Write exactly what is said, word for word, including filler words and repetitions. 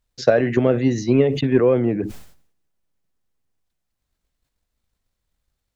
aniversário de uma vizinha que virou amiga.